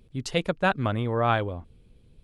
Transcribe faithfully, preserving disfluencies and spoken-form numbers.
You take up that money or I will.